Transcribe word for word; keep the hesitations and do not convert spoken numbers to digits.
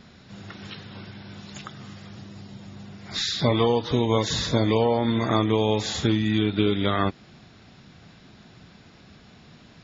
الصلاة والسلام على سيد العالمين